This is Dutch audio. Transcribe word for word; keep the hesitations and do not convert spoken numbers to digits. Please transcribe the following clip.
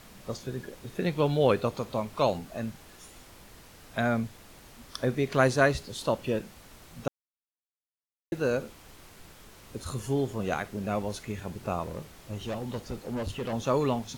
Dat vind ik, dat vind ik wel mooi, dat dat dan kan. En um, even weer een klein zijstapje. Eerder het gevoel van, ja, ik moet nou wel eens een keer gaan betalen. Hoor. Weet je, omdat, het, omdat je dan zo lang